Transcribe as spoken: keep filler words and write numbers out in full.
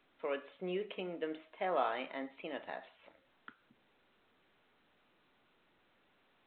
for its new kingdom stelae and cenotaphs.